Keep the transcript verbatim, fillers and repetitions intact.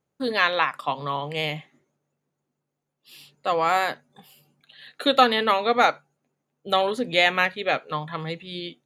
คืองานหลักของน้องไง แต่ว่า คือตอนเนี้ยน้องก็แบบ น้องรู้สึกแย่มากที่แบบน้องทำให้พี่